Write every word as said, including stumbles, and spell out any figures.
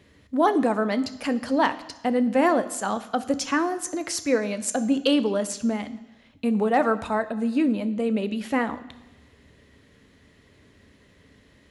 One government can collect and avail itself of the talents and experience of the ablest men, in whatever part of the Union they may be found.